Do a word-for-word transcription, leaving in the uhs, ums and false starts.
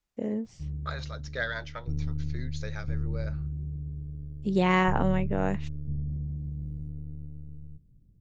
Yes. I just like to go around trying the different foods they have everywhere. Yeah, oh my gosh.